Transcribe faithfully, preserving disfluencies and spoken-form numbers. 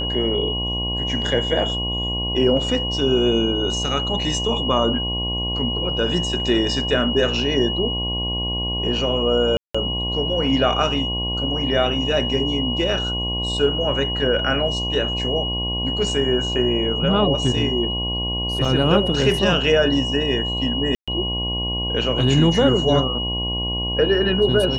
que, que tu préfères. Et en fait, euh, ça raconte l'histoire, bah, du- comme quoi David, c'était, c'était un berger et tout. Et genre, euh, comment il a arri- comment il est arrivé à gagner une guerre seulement avec euh, un lance-pierre, tu vois. Du coup, c'est, c'est Ah, vraiment ok. assez. Et Ça a c'est l'air vraiment très bien intéressant. réalisé, filmé et tout. Et genre, Elle est tu, tu le nouvelle ou bien vois. Elle est, elle est c'est une nouvelle, série?